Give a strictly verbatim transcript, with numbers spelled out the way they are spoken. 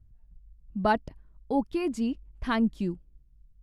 but okay ਜੀ thank you